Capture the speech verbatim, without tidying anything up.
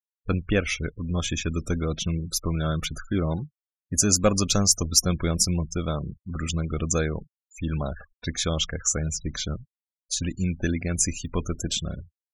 Ten pierwszy odnosi się do tego, o czym wspomniałem przed chwilą i co jest bardzo często występującym motywem w różnego rodzaju filmach czy książkach science fiction, czyli inteligencje hipotetyczne,